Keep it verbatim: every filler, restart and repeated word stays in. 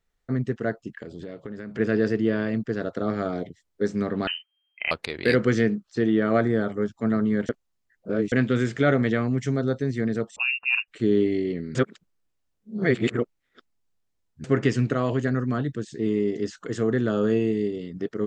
Realmente prácticas, o sea, con esa empresa ya sería empezar a trabajar pues normal, Ah, qué pero bien. pues en- sería validarlo es con la universidad. Pero entonces, claro, me llama mucho más la atención esa opción que porque es un trabajo ya normal y pues eh, es, es sobre el lado de, de